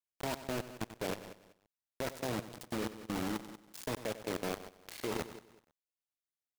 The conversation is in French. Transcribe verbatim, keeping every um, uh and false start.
soixante-dix-neuf mille cent quatre-vingts Chauray